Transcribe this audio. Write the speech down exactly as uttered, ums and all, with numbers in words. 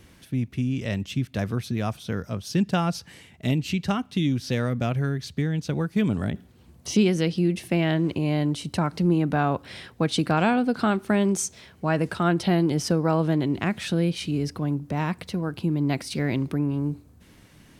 V P and Chief Diversity Officer of Cintas. And she talked to you, Sarah, about her experience at WorkHuman, right? She is a huge fan, and she talked to me about what she got out of the conference, why the content is so relevant, and actually she is going back to WorkHuman next year and bringing